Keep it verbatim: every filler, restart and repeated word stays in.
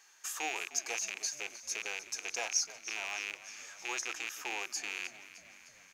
forward to getting to the to the to the desk. You know, I'm always looking forward to